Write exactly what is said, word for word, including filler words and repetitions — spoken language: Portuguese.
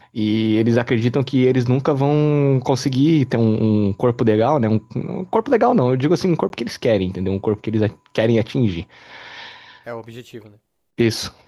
E eles acreditam que eles nunca vão conseguir ter um, um corpo legal, né? Um, um corpo legal não, eu digo assim, um corpo que eles querem, entendeu? Um corpo que eles querem atingir. É o objetivo, né? Isso.